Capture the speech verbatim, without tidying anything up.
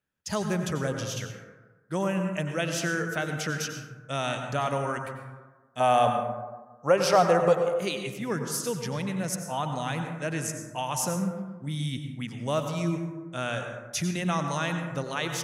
tell them to register. Go in and register, fathom church dot org. Um, register on there. But hey, if you are still joining us online, that is awesome. We we love you. Uh, tune in online. The live